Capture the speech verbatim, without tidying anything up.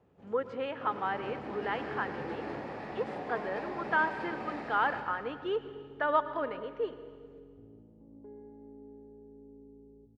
مجھے ہمارے دھلائی خانے میں اس قدر متاثر کن کار آنے کی توقع نہیں تھی۔